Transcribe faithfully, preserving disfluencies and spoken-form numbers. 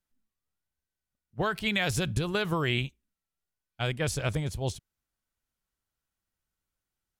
working as a delivery. I guess I think it's supposed to